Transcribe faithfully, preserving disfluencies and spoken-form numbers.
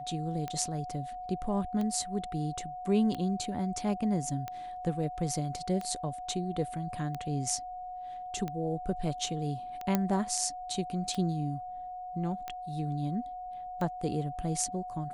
due legislative departments would be to bring into antagonism the representatives of two different countries, to war perpetually, and thus to continue, not union, but the irreplaceable conflict.